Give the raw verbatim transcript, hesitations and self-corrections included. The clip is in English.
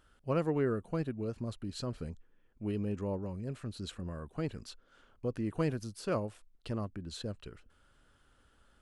Whatever we are acquainted with must be something. We may draw wrong inferences from our acquaintance, but the acquaintance itself cannot be deceptive.